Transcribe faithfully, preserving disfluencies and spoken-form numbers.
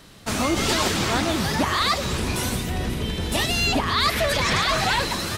本気を言わない。やーやーそうだ。